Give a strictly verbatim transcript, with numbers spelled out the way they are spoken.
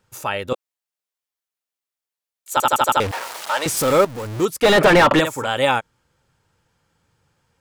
फायदो आनी सरळ बंडूच केलें ताणें आपल्या फुडाऱ्याक.